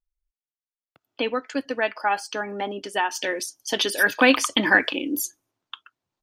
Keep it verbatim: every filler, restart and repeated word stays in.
They worked with the Red Cross during many disasters, such as earthquakes and hurricanes.